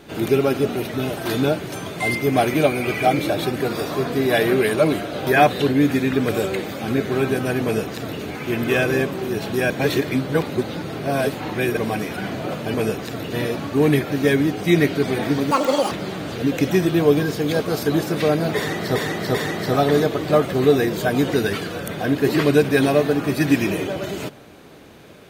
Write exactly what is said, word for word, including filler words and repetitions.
विदर्भाचे प्रश्न येणं आणि ते मार्गी लावण्याचं काम शासन करत असते ते याही वेळेला होईल. यापूर्वी दिलेली मदत आणि पुढे देणारी मदत एनडीआरएफ एसडीआरएफ प्रमाणे आणि मदत दोन हेक्टरच्या ऐवजी तीन हेक्टरपर्यंत मदत आणि किती दिली वगैरे सगळे आता सविस्तरपणानं सभागृहाच्या पटलावर ठेवलं जाईल, सांगितलं जाईल आम्ही कशी मदत देणार आहोत आणि कशी दिली नाही.